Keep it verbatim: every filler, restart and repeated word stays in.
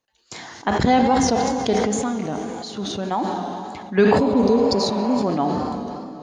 Après avoir sorti quelques singles sous ce nom, le groupe adopte son nouveau nom.